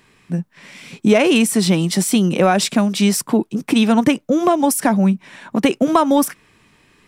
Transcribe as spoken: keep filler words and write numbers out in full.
E é isso, gente. Assim, eu acho que é um disco incrível. Não tem uma música ruim. Não tem uma música